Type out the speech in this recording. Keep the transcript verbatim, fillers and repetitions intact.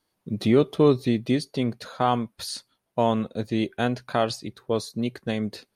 Due to the distinct humps on the endcars it was nicknamed